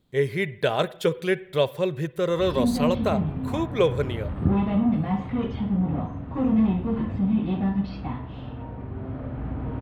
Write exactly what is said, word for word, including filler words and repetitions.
ଏହି dark chocolate truffle ଭିତରର ରସାଳତା ଖୁବ୍ ଲୋଭନୀୟ।